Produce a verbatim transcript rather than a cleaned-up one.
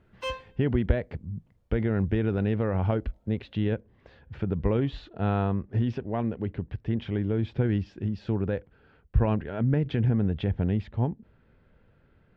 He'll be back bigger and better than ever, I hope, next year for the Blues. Um, he's one that we could potentially lose to. He's he's sort of that primed. Imagine him in the Japanese comp.